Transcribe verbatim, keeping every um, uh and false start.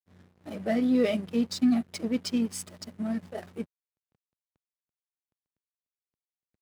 I value engaging activities that involve everyday